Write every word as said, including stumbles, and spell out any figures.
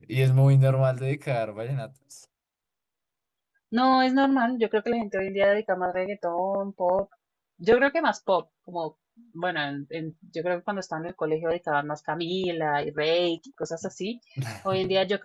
Y es muy normal dedicar vallenatos. No, es normal. Yo creo que la gente hoy en día dedica más reggaetón, pop. Yo creo que más pop, como, bueno, en- en- yo creo que cuando estaba en el colegio dedicaban más Camila y Reik y cosas así. Hoy en día yo